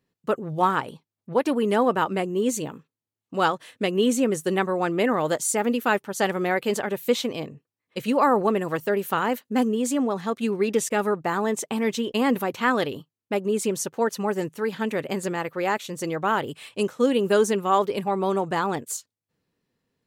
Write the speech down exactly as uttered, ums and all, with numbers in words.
But why? What do we know about magnesium? Well, magnesium is the number one mineral that seventy-five percent of Americans are deficient in. If you are a woman over thirty-five, magnesium will help you rediscover balance, energy, and vitality. Magnesium supports more than three hundred enzymatic reactions in your body, including those involved in hormonal balance.